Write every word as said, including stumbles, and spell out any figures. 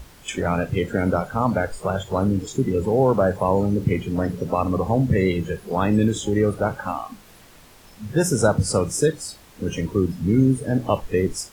Patreon at patreon.com backslash Blind Ninja Studios, or by following the patron link at the bottom of the homepage at blind ninja studios dot com. This is episode six, which includes news and updates